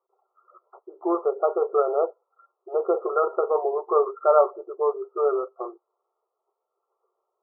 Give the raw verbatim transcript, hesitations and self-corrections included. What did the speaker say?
Ikus dezakezuenez, nekez ulertzeko moduko euskara aurkituko duzue berton.